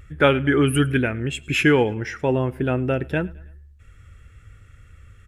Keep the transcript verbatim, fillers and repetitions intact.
tekrar bir özür dilenmiş, bir şey olmuş falan filan derken